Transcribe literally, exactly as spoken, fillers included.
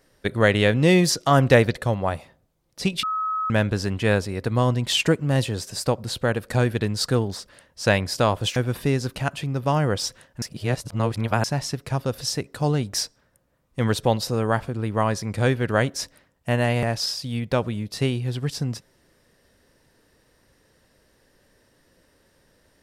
Radio News, I'm David Conway. Teaching members in Jersey are demanding strict measures to stop the spread of COVID in schools, saying staff are over fears of catching the virus and yes, noting of excessive cover for sick colleagues. In response to the rapidly rising COVID rates, N A S U W T has written